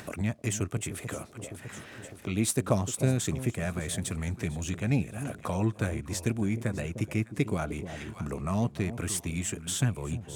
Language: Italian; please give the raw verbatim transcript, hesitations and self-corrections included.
e sul Pacifico. L'East Coast significava essenzialmente musica nera, raccolta e distribuita da etichette quali Blue Note, Prestige, Savoy